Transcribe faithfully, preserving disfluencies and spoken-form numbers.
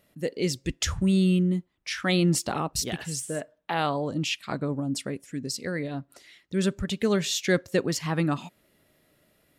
that is between train stops yes. because the L in Chicago runs right through this area. There was a particular strip that was having a